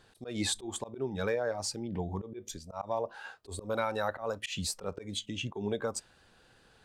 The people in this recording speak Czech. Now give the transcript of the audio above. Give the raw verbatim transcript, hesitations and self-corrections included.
jsme jistou slabinu měli a já jsem ji dlouhodobě přiznával, to znamená nějaká lepší, strategičtější komunikace.